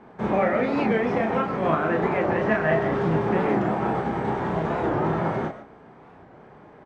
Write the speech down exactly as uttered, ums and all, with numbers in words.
好容易一个人先刚说完了，就给摘下来。